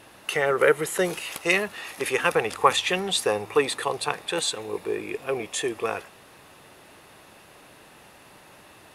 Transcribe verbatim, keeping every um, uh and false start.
care of everything here. If you have any questions, then please contact us and we'll be only too glad